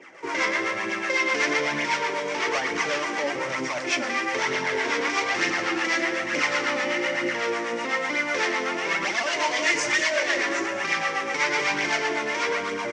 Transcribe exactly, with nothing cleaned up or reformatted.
Reflection.